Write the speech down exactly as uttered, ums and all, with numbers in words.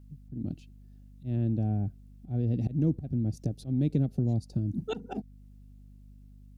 pretty much. And uh, I had, had no pep in my step, so I'm making up for lost time.